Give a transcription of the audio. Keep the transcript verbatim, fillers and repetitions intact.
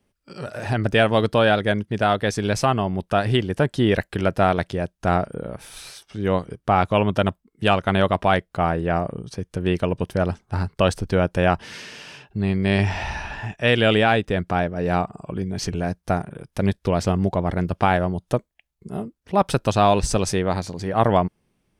en mä tiedä, voiko toi jälkeen nyt mitään oikein sille sanoa, mutta hillitön kiire kyllä täälläkin, että jo pää kolmantena jalkana joka paikkaan ja sitten viikonloput vielä vähän toista työtä ja niin, niin eilen oli äitienpäivä ja olin silleen, että, että nyt tulee sellainen mukava rento päivä, mutta no, lapset osaa olla sellaisia vähän sellaisia arvaa.